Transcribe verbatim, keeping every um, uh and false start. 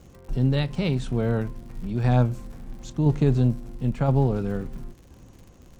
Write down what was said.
In that case where you have school kids in, in trouble or they're